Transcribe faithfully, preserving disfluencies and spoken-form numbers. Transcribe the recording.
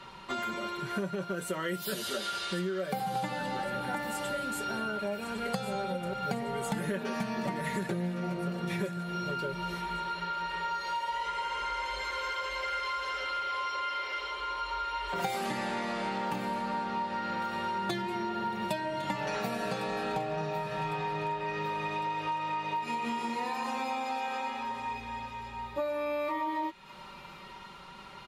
Sorry. That's right. No, you're right. Okay.